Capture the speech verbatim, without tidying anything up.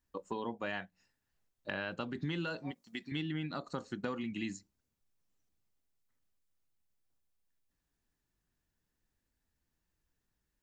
في اوروبا يعني. آه طب بتميل ل... بتميل لمين اكتر في الدوري الانجليزي؟